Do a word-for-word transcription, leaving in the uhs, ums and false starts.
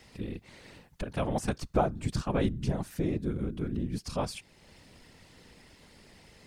Tu as vraiment cette patte du travail bien fait de, de l'illustration.